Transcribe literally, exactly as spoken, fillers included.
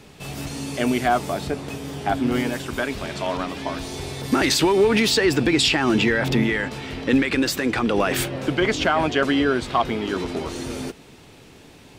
And we have, I said, half a million extra bedding plants all around the park. Nice. What would you say is the biggest challenge year after year in making this thing come to life? The biggest challenge every year is topping the year before.